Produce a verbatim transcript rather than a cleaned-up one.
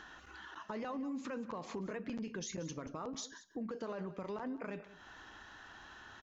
Allà on un francòfon rep indicacions verbals, un catalanoparlant rep